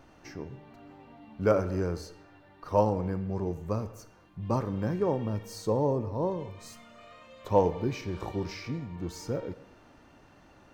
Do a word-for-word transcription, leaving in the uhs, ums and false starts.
شد. لعلی از کان مروت بر نیامد سال هاست، تابش خورشید و سعی